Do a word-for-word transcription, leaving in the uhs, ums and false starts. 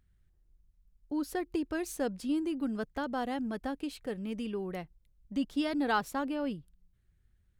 उस हट्टी पर सब्जियें दी गुणवत्ता बारै मता किश करने दी लोड़ ऐ। दिक्खियै नरासा गै होई।